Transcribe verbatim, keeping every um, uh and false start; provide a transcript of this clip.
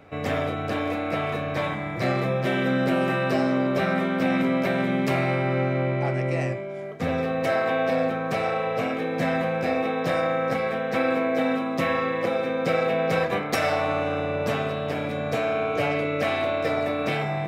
And again.